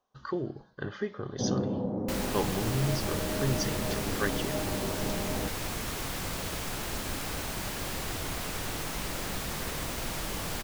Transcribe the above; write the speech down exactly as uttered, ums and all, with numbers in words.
are cool and frequently sunny, but mornings are freezing to frigid.